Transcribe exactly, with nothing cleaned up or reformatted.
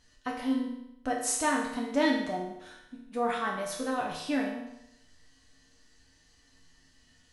I can but stand condemned, then, your highness, without a hearing.